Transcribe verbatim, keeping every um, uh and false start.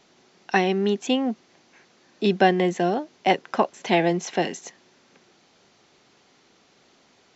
I am meeting Ebenezer at Cox Terrace first